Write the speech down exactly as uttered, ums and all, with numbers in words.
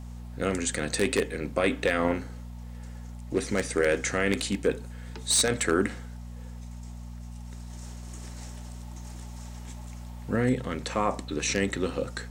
Now I'm just going to take it and bite down with my thread, trying to keep it centered right on top of the shank of the hook.